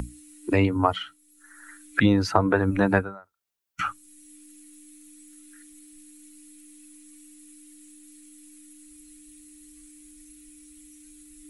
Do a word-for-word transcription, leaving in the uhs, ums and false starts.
Neyim var? Bir insan benimle neden?